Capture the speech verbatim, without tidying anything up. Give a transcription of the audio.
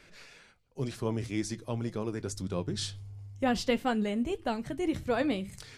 Und ich freue mich riesig, Amelie Gallaudet, dass du da bist. Ja, Stefan Lendi, danke dir, ich freue mich.